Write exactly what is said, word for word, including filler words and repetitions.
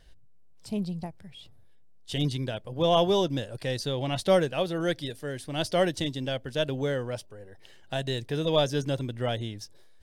Changing diapers. Changing diapers. Well, I will admit, okay, so when I started, I was a rookie at first. When I started changing diapers, I had to wear a respirator. I did, because otherwise there's nothing but dry heaves.